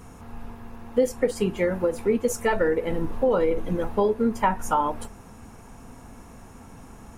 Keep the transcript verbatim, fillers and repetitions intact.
This procedure was rediscovered and employed in the Holden Taxol.